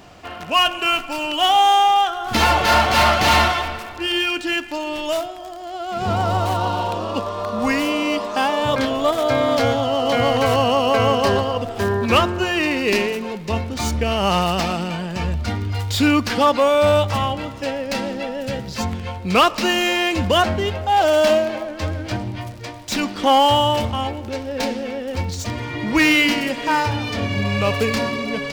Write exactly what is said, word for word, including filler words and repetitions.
Wonderful love, beautiful love, we have love, nothing but the sky to cover our heads, nothing but the earth to call our beds. We have nothing